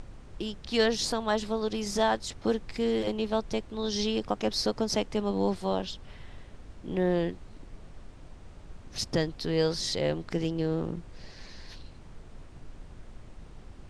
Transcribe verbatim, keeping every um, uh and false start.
e que hoje são mais valorizados porque a nível de tecnologia qualquer pessoa consegue ter uma boa voz. No- Portanto, eles é um bocadinho.